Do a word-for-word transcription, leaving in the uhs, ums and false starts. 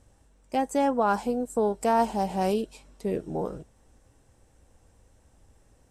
家姐話興富街係喺屯門